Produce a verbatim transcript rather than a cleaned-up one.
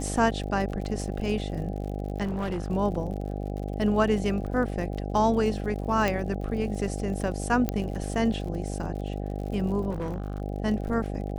such by participation, and what is mobile, and what is imperfect always require the pre-existence of something essentially such, immovable, and perfect.